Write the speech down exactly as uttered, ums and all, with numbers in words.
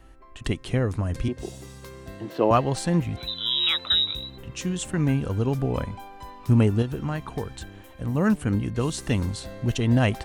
to take care of my people. And so I will send you to choose for me a little boy who may live at my court and learn from you those things which a knight